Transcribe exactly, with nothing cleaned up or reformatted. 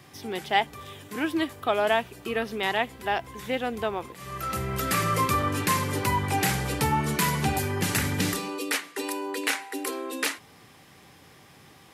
smycze w różnych kolorach i rozmiarach dla zwierząt domowych.